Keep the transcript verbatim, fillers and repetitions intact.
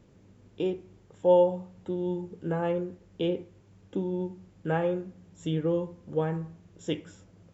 eight four two nine eight two nine zero one six